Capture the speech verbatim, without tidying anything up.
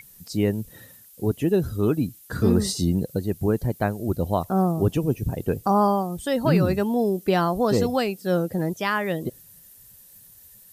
间我觉得合理可行、嗯、而且不会太耽误的话、嗯、我就会去排队哦，所以会有一个目标、嗯、或者是为着可能家人